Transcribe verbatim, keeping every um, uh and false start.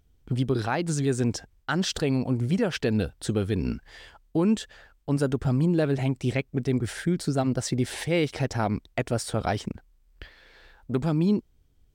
wie bereit wir sind, Anstrengungen und Widerstände zu überwinden. Und unser Dopaminlevel hängt direkt mit dem Gefühl zusammen, dass wir die Fähigkeit haben, etwas zu erreichen. Dopamin